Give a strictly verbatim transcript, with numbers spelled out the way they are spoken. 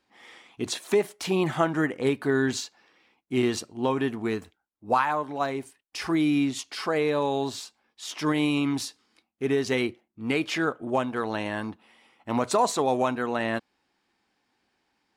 Its fifteen hundred acres is loaded with wildlife, trees, trails, streams. It is a nature wonderland. And what's also a wonderland